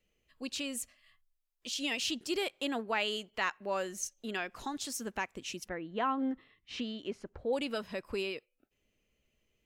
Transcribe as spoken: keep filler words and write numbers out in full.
which is, she, you know, she did it in a way that was, you know, conscious of the fact that she's very young. She is supportive of her queer